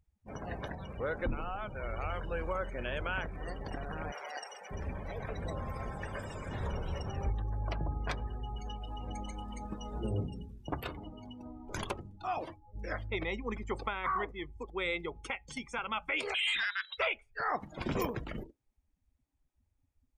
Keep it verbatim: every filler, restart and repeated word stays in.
Working hard or hardly working, eh, Mac? Oh! Hey, man, you want to get your fine Corinthian footwear and your cat cheeks out of my face? Thanks!